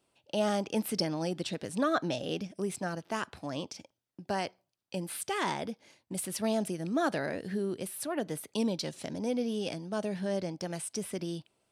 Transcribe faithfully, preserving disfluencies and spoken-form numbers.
And incidentally, the trip is not made, at least not at that point, but instead, Missus Ramsay, the mother, who is sort of this image of femininity and motherhood and domesticity,